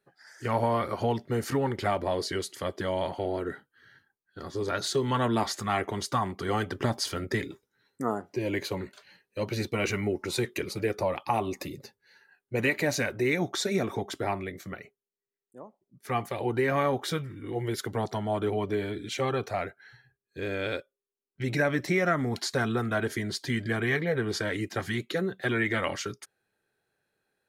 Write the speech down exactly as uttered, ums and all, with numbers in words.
Jag har hållit mig från Clubhouse just för att jag har, alltså så här, summan av lasten är konstant och jag har inte plats för en till. Nej. Det är liksom, jag har precis börjat köra motorcykel så det tar all tid. Men det kan jag säga, det är också elchocksbehandling för mig. Ja. Framför, och det har jag också, om vi ska prata om A D H D-köret här. Eh, vi graviterar mot ställen där det finns tydliga regler, det vill säga i trafiken eller i garaget.